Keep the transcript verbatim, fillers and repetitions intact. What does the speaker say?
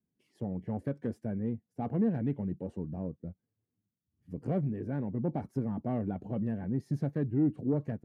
qui, sont, qui ont fait que cette année, c'est la première année qu'on n'est pas sold out. Là. Revenez-en, on ne peut pas partir en peur la première année. Si ça fait deux, trois, quatre